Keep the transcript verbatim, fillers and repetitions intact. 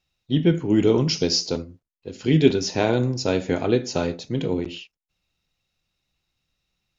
Liebe Brüder und Schwestern, der Friede des Herrn sei für alle Zeit mit euch.